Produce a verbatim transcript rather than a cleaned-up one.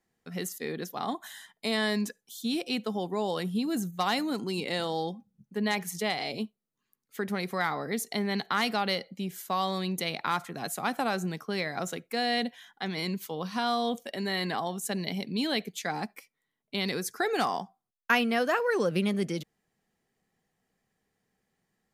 his food as well. And he ate the whole roll, and he was violently ill the next day for twenty-four hours. And then I got it the following day after that. So I thought I was in the clear. I was like, good, I'm in full health. And then all of a sudden it hit me like a truck, and it was criminal. I know that we're living in the digital